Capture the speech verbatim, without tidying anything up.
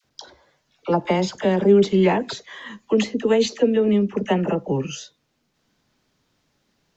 La pesca a rius i llacs constitueix també un important recurs.